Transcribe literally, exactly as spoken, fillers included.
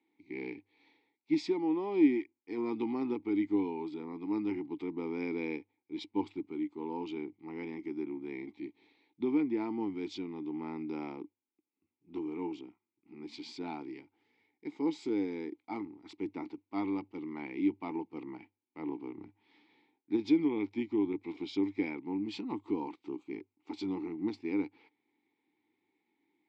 Che chi siamo noi è una domanda pericolosa, è una domanda che potrebbe avere risposte pericolose, magari anche deludenti. Dove andiamo invece è una domanda doverosa, necessaria. E forse, ah, aspettate, parla per me, io parlo per me, parlo per me. Leggendo l'articolo del professor Kermel mi sono accorto che, facendo anche il mestiere,